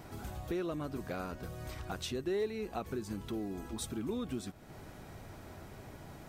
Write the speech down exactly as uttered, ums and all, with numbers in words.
pela madrugada. A tia dele apresentou os prelúdios e